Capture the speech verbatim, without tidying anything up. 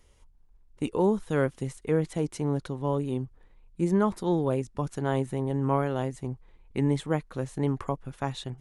The author of this irritating little volume is not always botanizing and moralizing in this reckless and improper fashion.